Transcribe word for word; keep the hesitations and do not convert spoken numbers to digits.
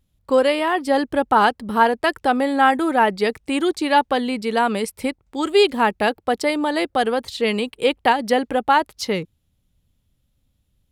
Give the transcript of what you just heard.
कोरैयार जलप्रपात भारतक तमिलनाडु राज्यक तिरुचिरापल्ली जिलामे स्थित पूर्वी घाटक पचईमलई पर्वतश्रेणीक एकटा जलप्रपात छै।